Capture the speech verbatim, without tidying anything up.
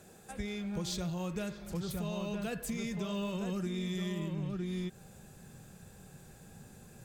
با شهادت رفاقتی داریم.